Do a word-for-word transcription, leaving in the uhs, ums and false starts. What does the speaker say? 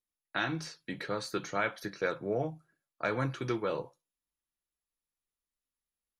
And, because the tribes declared war, I went to the well.